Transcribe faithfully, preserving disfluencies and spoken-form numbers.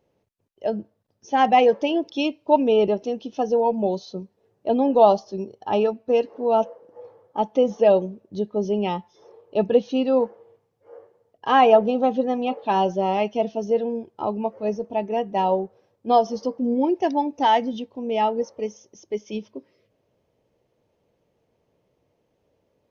Eu, sabe, aí eu tenho que comer, eu tenho que fazer o almoço. Eu não gosto, aí eu perco a, a tesão de cozinhar. Eu prefiro, ai, alguém vai vir na minha casa, ai, quero fazer um, alguma coisa para agradar. Ou, nossa, eu estou com muita vontade de comer algo espe- específico.